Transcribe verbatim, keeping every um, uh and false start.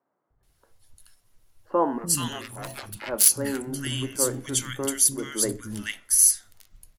Some have plains which are interspersed with lakes.